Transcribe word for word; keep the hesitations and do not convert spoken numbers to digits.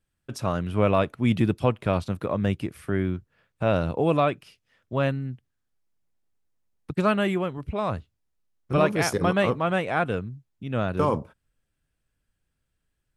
times where like we do the podcast and I've got to make it through her, or like when because I know you won't reply. But well, like my mate, my mate Adam, you know Adam. Dob.